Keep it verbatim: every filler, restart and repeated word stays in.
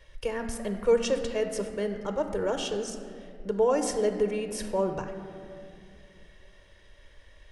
Caps and kerchiefed heads of men above the rushes, the boys let the reeds fall back.